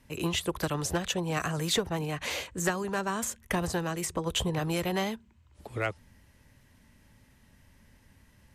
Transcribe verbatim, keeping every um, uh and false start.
inštruktorom značenia a lyžovania. Zaujíma vás, kam sme mali spoločne namierené? Kurák.